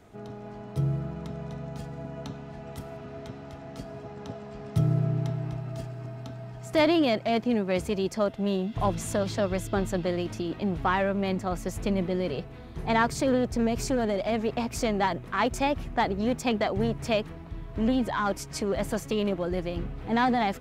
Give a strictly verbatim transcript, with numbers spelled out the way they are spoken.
Studying at Earth University taught me of social responsibility, environmental sustainability, and actually to make sure that every action that I take, that you take, that we take, leads out to a sustainable living. And now that I've